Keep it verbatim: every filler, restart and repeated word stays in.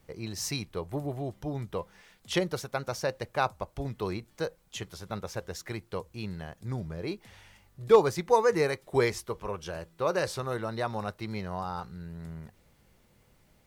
il sito w w w punto centosettantasette k punto i t, centosettantasette scritto in numeri, dove si può vedere questo progetto. Adesso noi lo andiamo un attimino a,